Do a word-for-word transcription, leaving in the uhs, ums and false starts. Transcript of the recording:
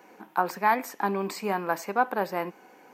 Els galls anuncien la seva presència